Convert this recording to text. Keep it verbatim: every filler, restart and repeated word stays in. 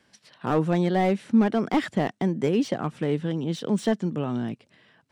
Hou van je lijf, maar dan echt hè. En deze aflevering is ontzettend belangrijk.